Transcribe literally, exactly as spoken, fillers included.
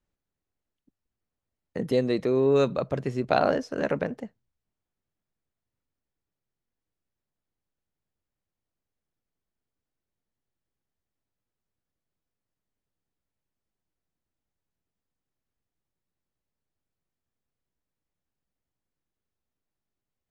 Entiendo. ¿Y tú has participado de eso de repente?